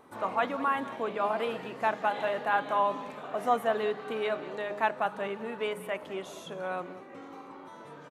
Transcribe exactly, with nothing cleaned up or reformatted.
A hagyományt, hogy a régi Kárpátalja, tehát az azelőtti kárpátaljai művészek is